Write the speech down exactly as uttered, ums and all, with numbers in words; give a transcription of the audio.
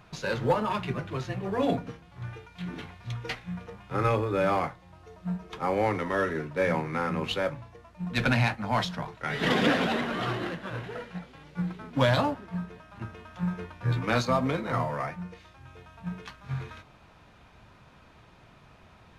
says one occupant to a single room. I know who they are. I warned them earlier today on nine oh seven. Dipping a hat in a horse trough. Right. Well? There's a mess of them in there, all right.